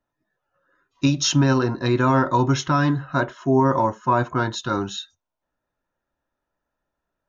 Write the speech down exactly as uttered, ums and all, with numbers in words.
Each mill in Idar Oberstein had four or five grindstones.